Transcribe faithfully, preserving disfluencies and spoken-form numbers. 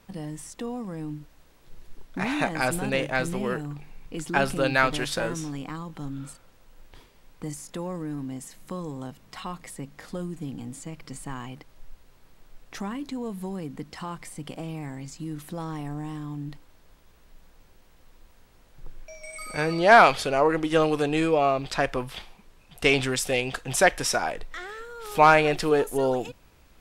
The storeroom. As the name, as the word, as the announcer says. Family albums. The storeroom is full of toxic clothing insecticide. Try to avoid the toxic air as you fly around. And yeah, so now we're gonna be dealing with a new um, type of dangerous thing, insecticide. Ow, flying into it will